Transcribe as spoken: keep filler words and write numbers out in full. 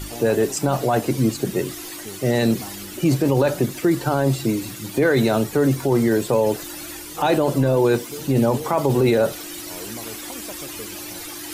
that it's not like it used to be. And he's been elected three times. He's very young, thirty-four years old. I don't know if, you know, probably a